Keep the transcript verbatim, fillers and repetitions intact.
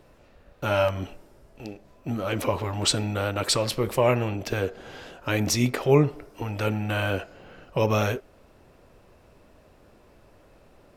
Ähm, einfach, wir müssen äh, nach Salzburg fahren und äh, einen Sieg holen. Und dann, äh, aber